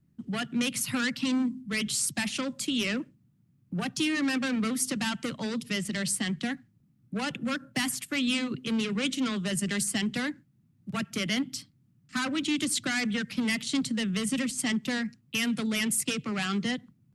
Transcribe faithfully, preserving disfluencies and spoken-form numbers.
What makes Hurricane Ridge special to you? What do you remember most about the old visitor center? What worked best for you in the original visitor center? What didn't? How would you describe your connection to the visitor center and the landscape around it?